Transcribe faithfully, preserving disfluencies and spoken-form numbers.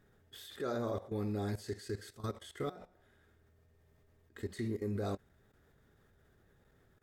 Skyhawk one nine six six Foxtrot. Continue inbound.